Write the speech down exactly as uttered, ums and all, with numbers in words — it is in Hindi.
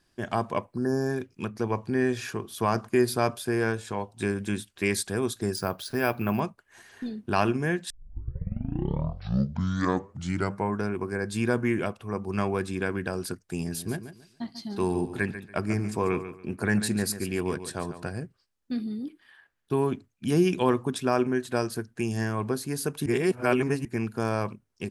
आप अपने मतलब अपने शो- स्वाद के हिसाब से या शौक जो जो टेस्ट है उसके हिसाब से आप नमक, हम्म। लाल मिर्च, जो भी आप जीरा पाउडर वगैरह, जीरा भी आप थोड़ा भुना हुआ जीरा भी डाल सकती हैं इसमें। अच्छा। तो क्रंच अगेन फॉर क्रंचीनेस के लिए वो अच्छा होता है। हम्म। तो यही, और कुछ लाल मिर्च डाल सकती हैं, और बस ये सब चीजें। एक काली मिर्च चिकन का